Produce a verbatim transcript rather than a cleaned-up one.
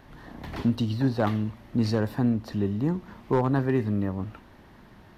n tegduda n yizerfan n tlelli uɣen abrid-nniḍen.